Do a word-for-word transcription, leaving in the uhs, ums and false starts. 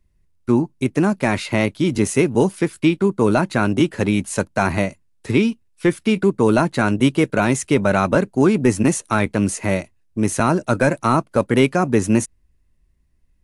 To, इतना cash है कि जिसे वो बावन तोला चांदी खरीद सकता है। थ्री, बावन तोला चांदी के प्राइस के बराबर कोई बिजनेस आइटम्स है। मिसाल, अगर आप कपड़े का बिजनेस